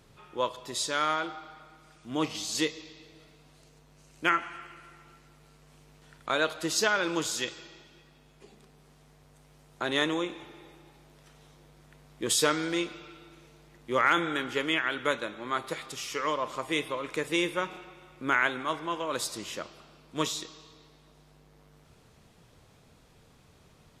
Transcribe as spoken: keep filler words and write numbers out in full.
واغتسال مجزئ. نعم، الاغتسال المجزئ أن ينوي، يسمي، يعمم جميع البدن وما تحت الشعور الخفيفة والكثيفة مع المضمضة والاستنشاق، مجزئ.